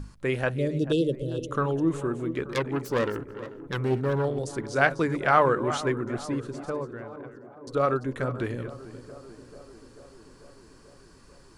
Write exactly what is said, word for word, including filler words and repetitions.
They had in the data pad, Colonel Rufford would get Edward's letter, and they'd know almost exactly the hour at which they would receive his telegram. His daughter to come to him.